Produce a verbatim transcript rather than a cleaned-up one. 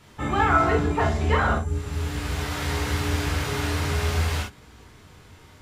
Where are we supposed to go?